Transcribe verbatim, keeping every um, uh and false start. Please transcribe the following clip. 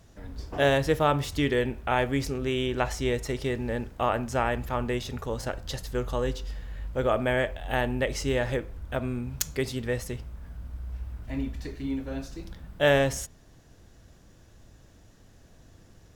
Uh, so if I'm a student, I recently last year taken an art and design foundation course at Chesterfield College. I got a merit, and next year I hope I'm going to university. Any particular university? Uh,